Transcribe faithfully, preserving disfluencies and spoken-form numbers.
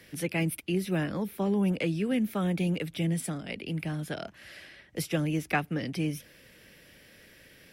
against Israel following a U N finding of genocide in Gaza. Australia's government is